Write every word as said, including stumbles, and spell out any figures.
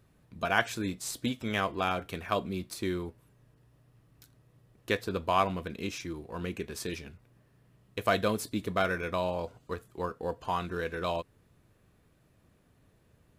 but actually speaking out loud can help me to get to the bottom of an issue or make a decision. If I don't speak about it at all, or, or, or ponder it at all,